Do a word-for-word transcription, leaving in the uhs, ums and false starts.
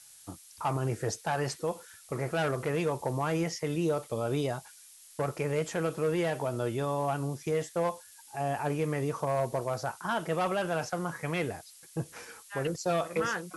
a manifestar esto, porque claro, lo que digo, como hay ese lío todavía, porque de hecho el otro día cuando yo anuncié esto, eh, alguien me dijo por WhatsApp, ah, que va a hablar de las almas gemelas. Por eso es,